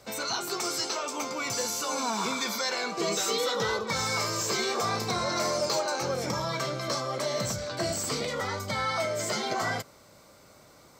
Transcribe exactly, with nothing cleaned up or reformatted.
Să lasă-mă să trag un pui de somn, indiferent unde am să dorm.